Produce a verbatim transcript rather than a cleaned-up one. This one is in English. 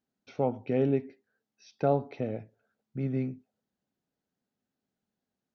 from Gaelic "Stelcare", meaning